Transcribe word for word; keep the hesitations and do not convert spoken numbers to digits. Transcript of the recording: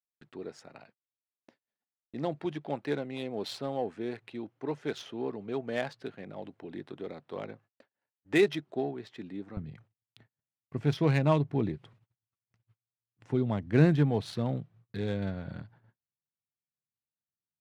Editora Saraiva. E não pude conter a minha emoção ao ver que o professor, o meu mestre, Reinaldo Polito, de oratória, dedicou este livro a mim. Professor Reinaldo Polito, foi uma grande emoção é,